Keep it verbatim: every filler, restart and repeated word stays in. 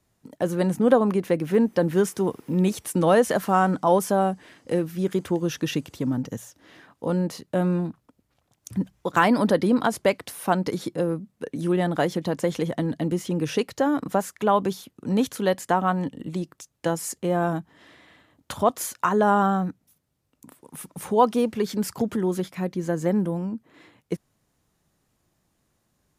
Also wenn es nur darum geht, wer gewinnt, dann wirst du nichts Neues erfahren, außer äh, wie rhetorisch geschickt jemand ist. Und ähm, rein unter dem Aspekt fand ich äh, Julian Reichel tatsächlich ein, ein bisschen geschickter, was, glaube ich, nicht zuletzt daran liegt, dass er trotz aller vorgeblichen Skrupellosigkeit dieser Sendung